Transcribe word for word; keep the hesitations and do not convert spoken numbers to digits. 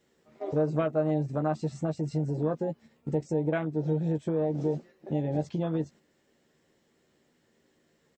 Teraz warta, nie wiem, dwanaście szesnaście tysięcy złotych i tak sobie gram, to trochę się czuję jakby, nie wiem, jaskiniowiec